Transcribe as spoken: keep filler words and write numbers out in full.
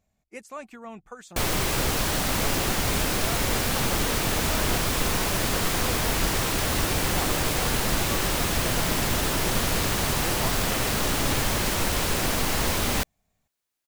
It's like your own personal...